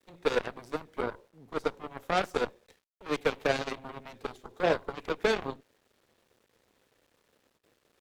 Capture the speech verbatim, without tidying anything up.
ad esempio in questa prima fase ricalcare il movimento del suo corpo, ricalcare